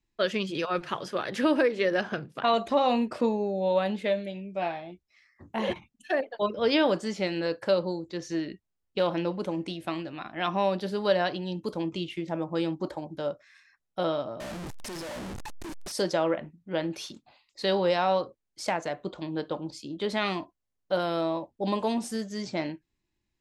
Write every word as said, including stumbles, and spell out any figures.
的讯息又会跑出来，就会觉得很烦，好痛苦，我完全明白。哎，对，我我因为我之前的客户就是有很多不同地方的嘛，然后就是为了要因应不同地区，他们会用不同的呃这种社交软软体，所以我要下载不同的东西，就像呃我们公司之前